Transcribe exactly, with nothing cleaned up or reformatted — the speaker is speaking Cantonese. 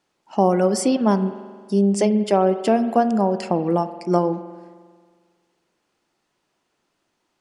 何老師問現正在將軍澳桃樂路